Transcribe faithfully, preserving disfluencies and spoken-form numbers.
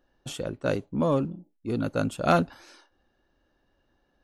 שעלתה אתמול, יונתן שאל,